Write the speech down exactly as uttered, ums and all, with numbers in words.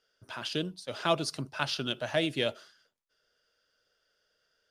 compassion. So how does compassionate behavior